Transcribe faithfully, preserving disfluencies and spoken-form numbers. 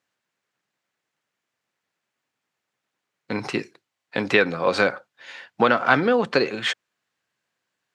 Enti entiendo, o sea, bueno, a mí me gustaría